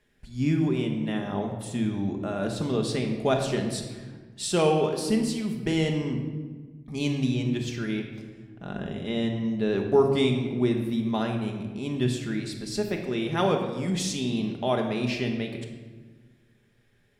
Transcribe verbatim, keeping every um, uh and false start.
you in now to uh, some of those same questions. So since you've been in the industry uh, and uh, working with the mining industry specifically, how have you seen automation make it?